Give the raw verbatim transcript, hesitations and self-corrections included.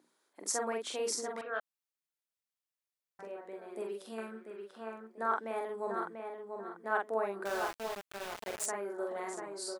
in some way chaste and pure they had been in. They became, they became not man and woman, not man and woman, not boy and girl, but excited little animals.